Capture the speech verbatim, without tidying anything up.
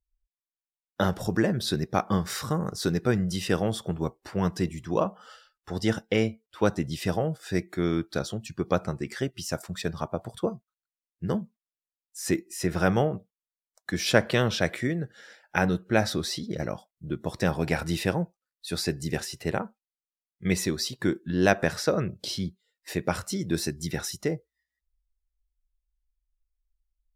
un problème, ce n'est pas un frein, ce n'est pas une différence qu'on doit pointer du doigt pour dire « Hey, toi t'es différent, fait que de toute façon tu peux pas t'intégrer puis ça fonctionnera pas pour toi ». Non, c'est, c'est vraiment que chacun, chacune a notre place aussi, alors de porter un regard différent sur cette diversité-là, mais c'est aussi que la personne qui fait partie de cette diversité